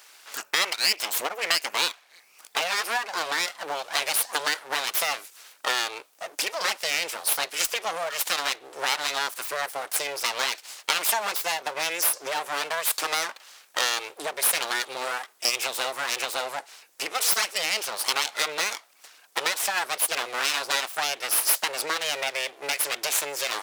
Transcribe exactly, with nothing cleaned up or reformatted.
I'm Agnes. What do we make of that? And I've heard a lot, well, I guess a lot relative, um, people like the Angels. Like, just people who are just kind of, like, rattling off the three or four teams they like. And I'm sure once the, the wins, the over-unders come out, um, you'll be seeing a lot more Angels over, Angels over. People just like the Angels. And I, I'm not, I'm not sure if it's, you know, Moreno's not afraid to spend his money and maybe make some additions, you know,